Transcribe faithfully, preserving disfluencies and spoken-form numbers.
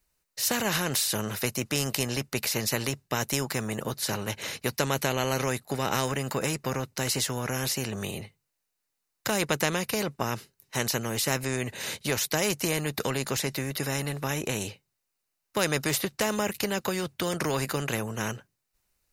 Sarah Hansson veti pinkin lippiksensä lippaa tiukemmin otsalle, jotta matalalla roikkuva aurinko ei porottaisi suoraan silmiin. Kaipa tämä kelpaa, hän sanoi sävyyn, josta ei tiennyt, oliko se tyytyväinen vai ei. Voimme pystyttää markkinakojut tuon ruohikon reunaan.